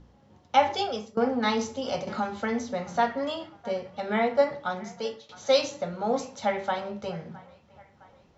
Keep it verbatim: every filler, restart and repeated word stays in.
Everything is going nicely at the conference when suddenly the American on stage says the most terrifying thing.